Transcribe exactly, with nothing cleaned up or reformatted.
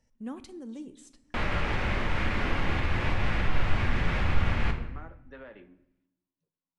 Not in the least. Mar de Bering.